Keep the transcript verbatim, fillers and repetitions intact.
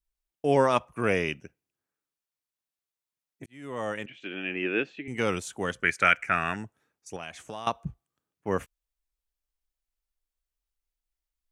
or upgrade. If you are interested in any of this, you can go to squarespace.com slash flop for